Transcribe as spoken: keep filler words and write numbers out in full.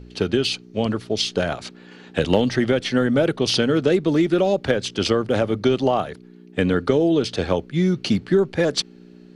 to this wonderful staff. At Lone Tree Veterinary Medical Center, they believe that all pets deserve to have a good life, and their goal is to help you keep your pets